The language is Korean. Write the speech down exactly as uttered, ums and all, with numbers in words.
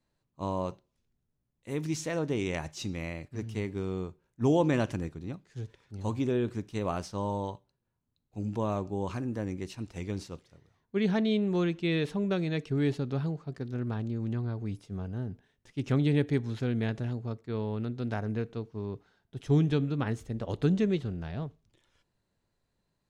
어 에브리 세터데이의 아침에 그렇게 음. 그 로어 맨하탄에 있거든요. 그렇군요. 거기를 그렇게 와서 공부하고 한다는 게 참 대견스럽더라고요. 우리 한인 뭐 이렇게 성당이나 교회에서도 한국 학교들을 많이 운영하고 있지만은 특히 경전협회 부설 맨하탄 한국 학교는 또 나름대로 또 그 또 좋은 점도 많을 텐데 어떤 점이 좋나요?